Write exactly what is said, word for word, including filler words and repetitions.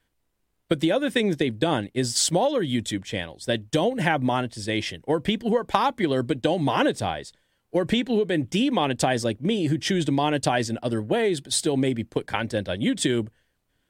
But the other thing that they've done is smaller YouTube channels that don't have monetization, or people who are popular but don't monetize, or people who have been demonetized like me who choose to monetize in other ways but still maybe put content on YouTube.